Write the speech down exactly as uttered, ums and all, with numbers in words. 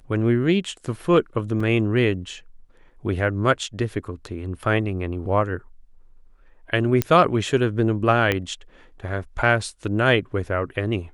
When we reached the foot of the main ridge, we had much difficulty in finding any water, and we thought we should have been obliged to have passed the night without any.